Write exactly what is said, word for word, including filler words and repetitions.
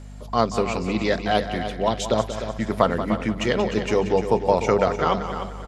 on social media at Dudes Watch Stuff. You can find our YouTube channel at Joe Blow Football Show dot com.